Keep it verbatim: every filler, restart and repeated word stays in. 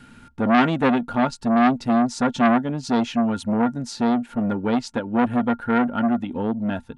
The money that it cost to maintain such an organization was more than saved from the waste that would have occurred under the old method.